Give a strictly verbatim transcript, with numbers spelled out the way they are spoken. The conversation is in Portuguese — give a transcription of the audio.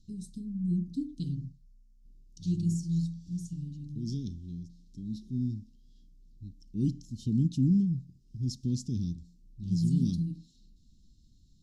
Eu estou muito bem. Diga-se de passagem. Pois é, já estamos com oito, somente uma resposta errada. Mas Exato. Vamos lá.